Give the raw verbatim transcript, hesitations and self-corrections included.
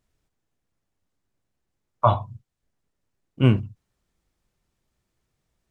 啊，嗯